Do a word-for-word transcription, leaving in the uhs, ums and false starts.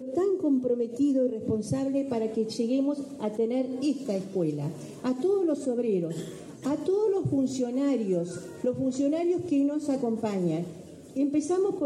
Tan comprometido y responsable para que lleguemos a tener esta escuela. A todos los obreros, a todos los funcionarios, los funcionarios que nos acompañan. Empezamos por